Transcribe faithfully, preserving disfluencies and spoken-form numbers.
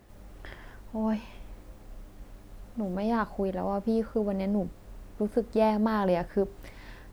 โอ้ยหนูไม่อยากคุยแล้วว่าพี่คือวันนี้หนูรู้สึกแย่มากเลยอะคือ